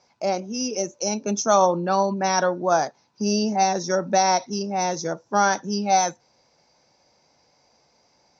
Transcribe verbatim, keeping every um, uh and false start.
and he is in control no matter what. He has your back. He has your front. He has